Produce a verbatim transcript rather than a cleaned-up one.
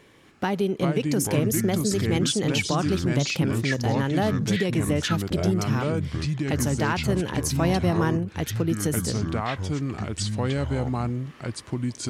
Bei den Invictus Games messen sich Menschen in sportlichen Wettkämpfen miteinander, die der Gesellschaft gedient haben. Als Soldatin, als Feuerwehrmann, als Polizistin. Als Soldatin, als Feuerwehrmann, als Polizistin.